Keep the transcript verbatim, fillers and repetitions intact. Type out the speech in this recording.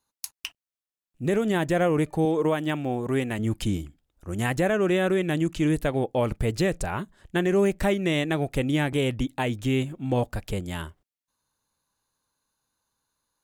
Nĩ rũnyanjara rũrĩkũ rwa nyamũ rwĩna nyuki? Rũnyanjara rũrĩa rwĩna nyuki rwĩtagwo Olpejeta na nĩ rũĩkaine na gũkenia agendi aingĩ moka Kenya.